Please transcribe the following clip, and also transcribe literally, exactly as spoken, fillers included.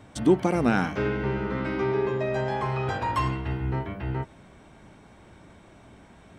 do Paraná.